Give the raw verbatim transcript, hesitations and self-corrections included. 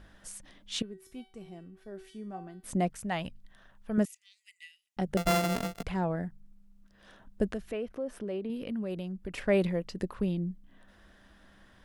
She would speak to him for a few moments next night from a small window at the bottom of the tower. But the faithless lady-in-waiting betrayed her to the queen.